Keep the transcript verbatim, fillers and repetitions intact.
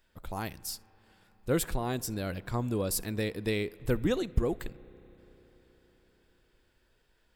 Our clients. There's clients in there that come to us and they, they, they're really broken.